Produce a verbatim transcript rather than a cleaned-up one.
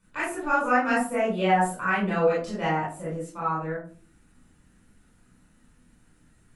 I suppose I must say yes, I know it to that, said his father.